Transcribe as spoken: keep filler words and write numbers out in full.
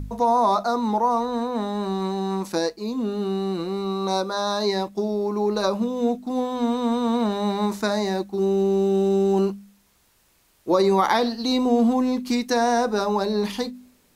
قضى أمرا فإنما يقول له كن فيكون ويعلمه الكتاب والحكمة